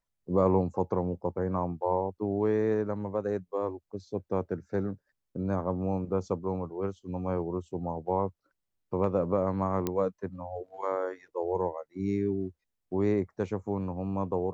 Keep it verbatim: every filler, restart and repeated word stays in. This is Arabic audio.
بقى لهم فترة منقطعين عن بعض، ولما بدأت بقى القصة بتاعة الفيلم إن عمهم ده ساب لهم الورث وإن هما يورثوا مع بعض. فبدأ بقى مع الوقت إن هو يدوروا عليه و... واكتشفوا إن هما دوروا